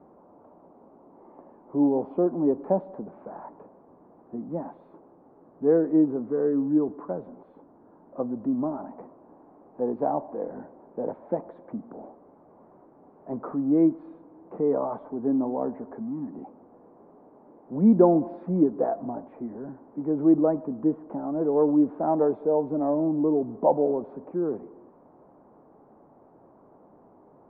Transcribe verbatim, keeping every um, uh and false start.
who will certainly attest to the fact that, yes, there is a very real presence of the demonic that is out there that affects people and creates chaos within the larger community. We don't see it that much here because we'd like to discount it, or we've found ourselves in our own little bubble of security.